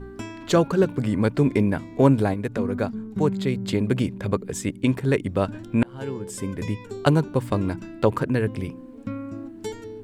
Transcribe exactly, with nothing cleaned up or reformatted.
ꯆꯥꯎꯈꯠꯂꯛꯄꯒꯤ ꯃꯇꯨꯡ ꯏꯟꯅ ꯑꯣꯟꯂꯥꯏꯟꯗ ꯇꯧꯔꯒ ꯄꯣꯠ ꯆꯩ ꯆꯦꯟꯕꯒꯤ ꯊꯕꯛ ꯑꯁꯤ ꯏꯟꯈꯠꯂꯛꯏꯕ ꯅꯍꯥꯔꯣꯜꯁꯤꯡꯗꯗꯤ ꯑꯉꯛꯄ ꯐꯪꯅ ꯇꯧꯈꯠꯅꯔꯛꯂꯤ꯫